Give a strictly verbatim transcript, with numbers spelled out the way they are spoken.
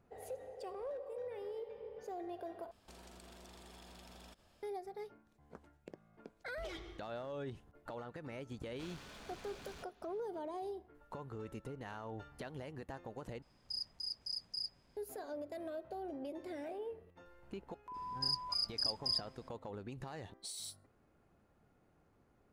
Xích chó thế này, giờ này còn có. Đây là ra đây. À. Trời ơi, cậu làm cái mẹ gì vậy? Có, có, có, có người vào đây. Có người thì thế nào? Chẳng lẽ người ta còn có thể... Tôi sợ người ta nói tôi là biến thái. Cái cô... À, vậy cậu không sợ tôi coi cậu là biến thái à?